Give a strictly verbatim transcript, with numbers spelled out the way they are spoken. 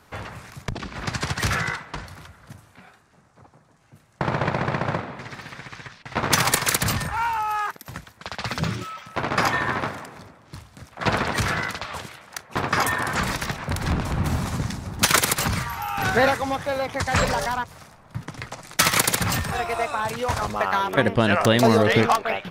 Try to plant a claymore real quick.